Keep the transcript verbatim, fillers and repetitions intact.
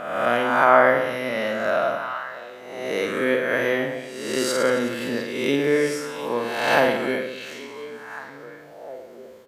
My heart and uh, ears for